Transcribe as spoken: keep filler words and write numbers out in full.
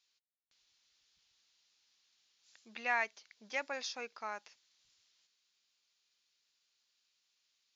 блядь где большой cut